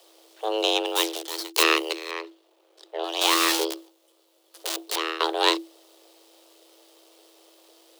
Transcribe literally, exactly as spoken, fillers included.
พรุ่งนี้มันวันหยุดราชการนะรู้หรือยังตื่นเช้าด้วย